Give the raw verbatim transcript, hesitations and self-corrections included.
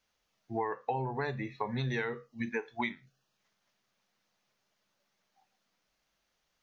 were already familiar with that wind.